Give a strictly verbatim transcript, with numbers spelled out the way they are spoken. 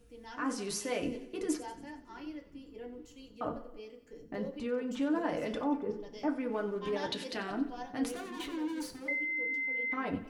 As you say, it is... Oh, and during July and August, everyone will be out of town, and so we should use time